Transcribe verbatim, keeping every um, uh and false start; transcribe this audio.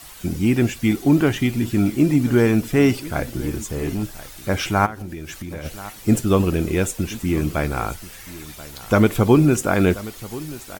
in jedem Spiel unterschiedlichen individuellen Fähigkeiten jedes Helden erschlagen den Spieler, insbesondere in den ersten Spielen, beinahe. Damit verbunden ist eine